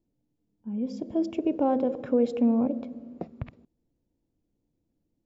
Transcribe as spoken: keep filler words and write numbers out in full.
Are you supposed to be part of Coestrinoid?